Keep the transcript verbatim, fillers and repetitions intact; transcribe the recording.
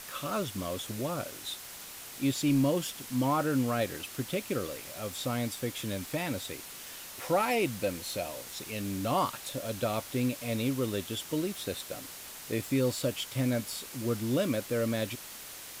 cosmos was. You see, most modern writers, particularly of science fiction and fantasy, pride themselves in not adopting any religious belief system. They feel such tenets would limit their imagination.